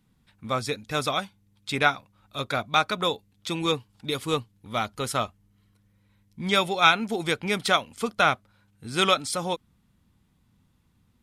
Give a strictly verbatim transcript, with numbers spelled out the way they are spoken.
vào diện theo dõi, chỉ đạo ở cả ba cấp độ trung ương, địa phương và cơ sở. Nhiều vụ án vụ việc nghiêm trọng, phức tạp, dư luận xã hội